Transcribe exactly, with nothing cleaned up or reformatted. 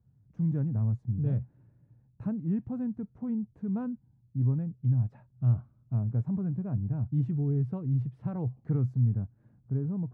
중재안이 나왔습니다. 네. 단 일 퍼센트 포인트만 이번엔 인하하자. 아, 아 그러니까 삼 퍼센트가 아니라 이십오에서 이십사로. 그렇습니다. 그래서 뭐